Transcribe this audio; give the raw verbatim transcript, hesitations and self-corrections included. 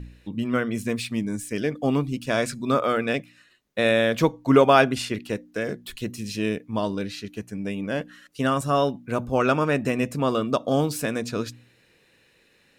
Bilmiyorum izlemiş miydin Selin? Onun hikayesi buna örnek. Ee, çok global bir şirkette, tüketici malları şirketinde yine finansal raporlama ve denetim alanında on sene çalıştı.